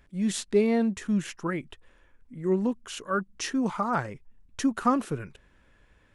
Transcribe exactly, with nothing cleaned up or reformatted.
You stand too straight. Your looks are too high, too confident.